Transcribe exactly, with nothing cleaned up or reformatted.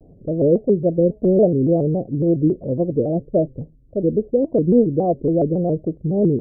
Talvez abertura miliona do di ovog dela sveta. Kad je bez svega dnjih dao pojedinog meni